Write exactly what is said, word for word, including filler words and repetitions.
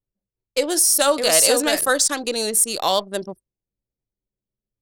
It was so It was good. It so was my good. first time getting to see all of them perf